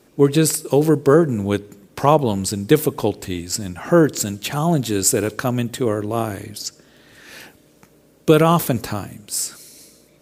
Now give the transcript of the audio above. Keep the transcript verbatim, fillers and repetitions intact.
We're just overburdened with problems and difficulties and hurts and challenges that have come into our lives. But oftentimes,